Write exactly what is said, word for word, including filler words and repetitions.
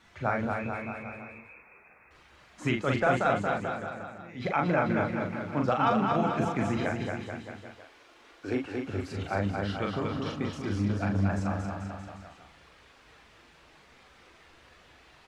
Klein, klein, klein, klein. Seht euch das an. Ich angle. Unser Abendbrot ist gesichert. Rick trifft sich einige Stöcke und spitzt sie mit einem Messer.